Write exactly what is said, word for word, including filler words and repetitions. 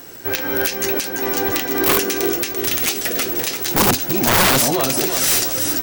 Almost.